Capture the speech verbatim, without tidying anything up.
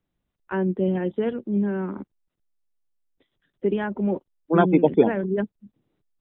antes de hacer una... Sería como... Una citación. Claro,